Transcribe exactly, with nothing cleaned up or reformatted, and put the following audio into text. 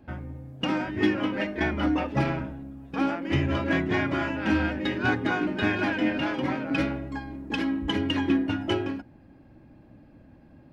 A mí no me quema papá, a mí no me quema nada, ni la candela ni el agua.